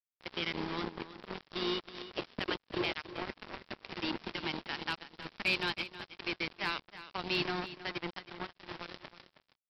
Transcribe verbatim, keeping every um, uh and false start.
vedere il mondo così, e stamattina era molto più limpido mentre andavo sul treno, adesso si vede già un po' meno, sta diventando molto